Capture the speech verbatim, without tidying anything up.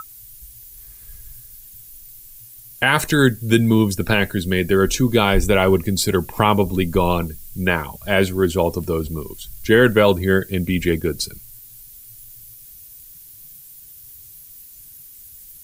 After the moves the Packers made, there are two guys that I would consider probably gone now as a result of those moves. Jared Veldheer and B J Goodson.